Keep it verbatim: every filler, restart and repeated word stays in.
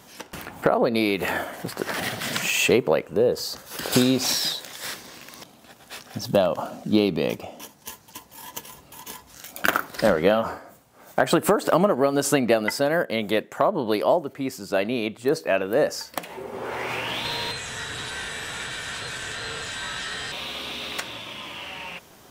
Probably need just a shape like this. Piece. It's about yay big. There we go. Actually, first I'm gonna run this thing down the center and get probably all the pieces I need just out of this.